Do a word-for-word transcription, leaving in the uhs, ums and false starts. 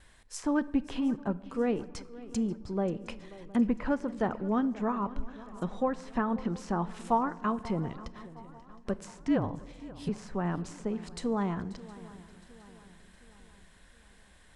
So it became a great, deep lake, and because of that one drop, the horse found himself far out in it. But still, he swam safe to land.